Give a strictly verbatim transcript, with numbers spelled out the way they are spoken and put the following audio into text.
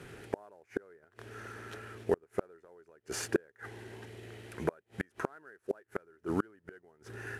spot I'll show you, where the feathers always like to stick. But these primary flight feathers, the really big ones,